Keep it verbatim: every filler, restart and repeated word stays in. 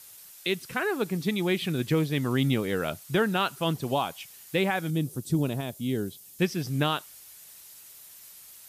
it's kind of a continuation of the Jose Mourinho era. They're not fun to watch. They haven't been for two and a half years. This is not